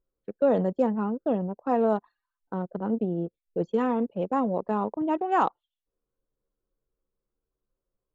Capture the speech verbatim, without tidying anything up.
就个人的健康、个人的快乐，呃，可能比有其他人陪伴我要更加重要。